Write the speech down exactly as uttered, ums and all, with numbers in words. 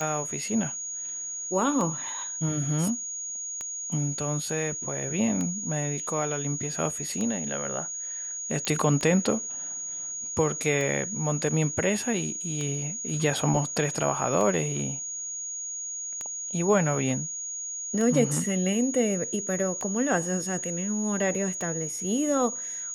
oficina. Wow. Ujú. Entonces, pues bien, me dedico a la limpieza de oficina y la verdad estoy contento porque monté mi empresa y, y- y ya somos tres trabajadores y, y bueno, bien. Oye, Ujú. excelente. Y pero ¿cómo lo haces? O sea, ¿tienes un horario establecido